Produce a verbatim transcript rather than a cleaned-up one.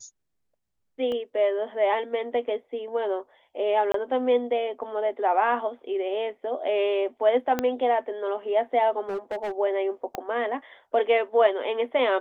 Sí, pero realmente que sí, bueno, eh, hablando también de como de trabajos y de eso, eh, puedes también que la tecnología sea como un poco buena y un poco mala, porque bueno, en ese ámbito